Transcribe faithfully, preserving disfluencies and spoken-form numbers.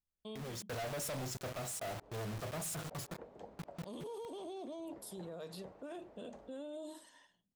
Eu esperava essa música passar. Eu nunca passava. Que ódio.